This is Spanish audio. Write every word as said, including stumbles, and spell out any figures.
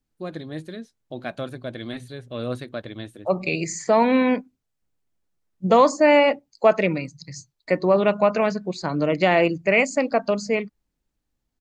cuatrimestres o catorce cuatrimestres o doce cuatrimestres. Ok, son doce cuatrimestres, que tú vas a durar cuatro meses cursándolo. Ya el trece, el catorce y el